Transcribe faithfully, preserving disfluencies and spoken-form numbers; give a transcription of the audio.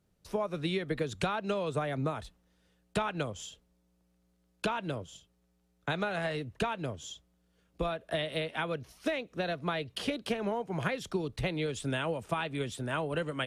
Father of the Year because God knows I am not. God knows. God knows. I'm not, uh, God knows. But uh, I would think that if my kid came home from high school ten years from now or five years from now or whatever it might